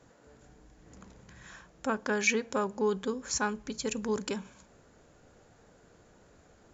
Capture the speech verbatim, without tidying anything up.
покажи погоду в санкт петербурге